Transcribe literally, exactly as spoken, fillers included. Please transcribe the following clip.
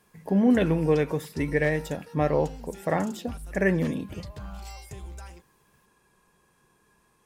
È comune lungo le coste di Grecia, Marocco, Francia e Regno Unito.